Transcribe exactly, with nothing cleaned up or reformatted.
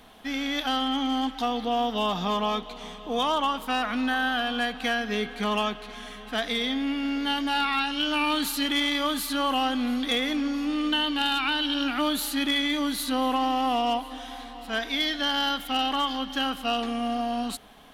أنقض ظهرك ورفعنا لك ذكرك فإن مع العسر يسرا إن مع العسر يسرا فإذا فرغت فانصب